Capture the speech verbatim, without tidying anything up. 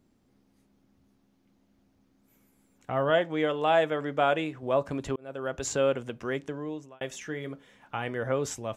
All right, we are live, everybody. Welcome to another episode of the Break the Rules live stream. I'm your host, La